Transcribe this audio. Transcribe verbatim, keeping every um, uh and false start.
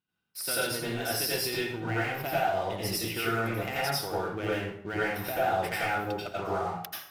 Sussman assisted Ramphel in securing the passport when Ramphel traveled abroad.